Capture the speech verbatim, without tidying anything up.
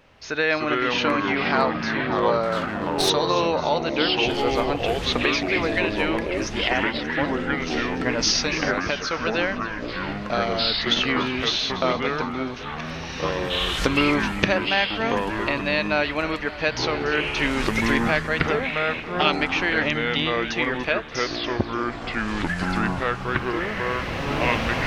Today I'm going to be showing you how to uh, solo all the dervishes as a hunter. So basically what you're going to do is the attic corner. You're going to send your pets over there. Uh, just use uh, like the move, the move pet macro, and then uh, you want to move your pets over to the three pack right there. Uh, make sure you're M D to your pets.